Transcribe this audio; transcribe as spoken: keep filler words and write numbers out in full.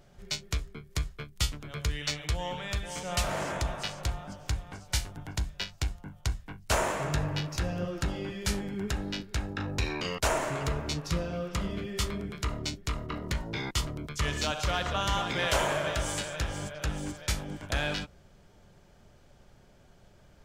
I'm feeling warm inside. Couldn't tell you, couldn't tell you. Just I tried my best.